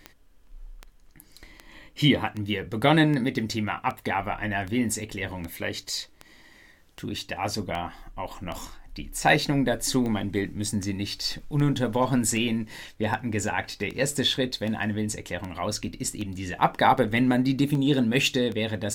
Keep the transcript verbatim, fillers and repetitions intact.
Hier hatten wir begonnen mit dem Thema Abgabe einer Willenserklärung. Vielleicht tue ich da sogar auch noch die Zeichnung dazu. Mein Bild müssen Sie nicht ununterbrochen sehen. Wir hatten gesagt, der erste Schritt, wenn eine Willenserklärung rausgeht, ist eben diese Abgabe. Wenn man die definieren möchte, wäre das